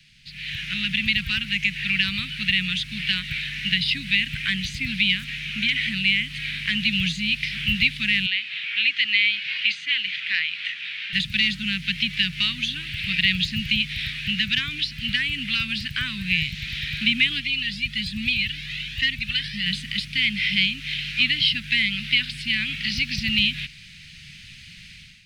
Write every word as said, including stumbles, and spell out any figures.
En la primera part d'aquest programa podrem escoltar de Schubert, en Sílvia, Biehenlied, en Die Musik, Die Forelle, Litanei i Seligkeit. Després d'una petita pausa podrem sentir de Brahms, Dein Blaues Auge, Die Melodie ziet es mir, Vergebleches Steinheim i de Chopin, Persian, Zigzenie,